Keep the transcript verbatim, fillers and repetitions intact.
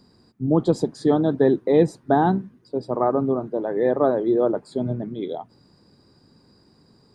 Muchas secciones del S-Bahn se cerraron durante la guerra debido a la acción enemiga.